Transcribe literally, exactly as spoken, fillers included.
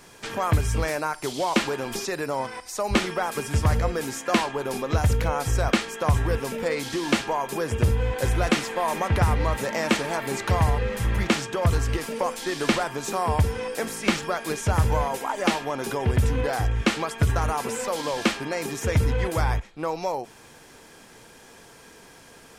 Promised land, I can walk with them, shit it on. So many rappers, it's like I'm in the star with them. But less concept, stark rhythm, pay dues, bought wisdom. As legends fall, my godmother answer heaven's call. Preachers' daughters get fucked in the Reverend's hall. M C's reckless eyeball, why y'all wanna go and do that? Must've thought I was solo, the name just ain't the U A C no more.